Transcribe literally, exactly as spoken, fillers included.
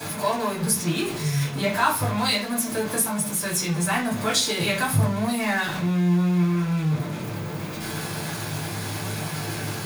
коло індустрії, яка формує, я думаю, це те саме стосується і дизайну в Польщі, яка формує